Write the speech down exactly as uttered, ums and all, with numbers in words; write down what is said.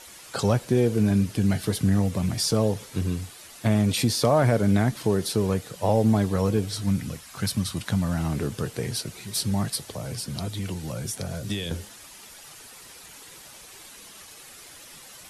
collective, and then did my first mural by myself. Mm-hmm. And she saw I had a knack for it, so like all my relatives, when like Christmas would come around or birthdays, like here's some art supplies, and I'd utilize that. Yeah.